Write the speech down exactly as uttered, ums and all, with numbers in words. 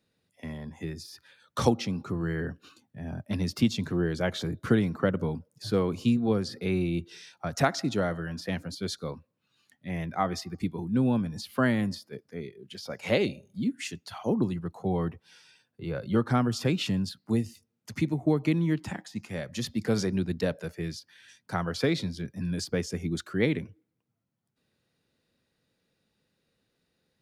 and his coaching career uh, and his teaching career is actually pretty incredible. So he was a, a taxi driver in San Francisco. And obviously the people who knew him and his friends, they, they were just like, hey, you should totally record yeah, your conversations with the people who are getting your taxi cab, just because they knew the depth of his conversations in the space that he was creating.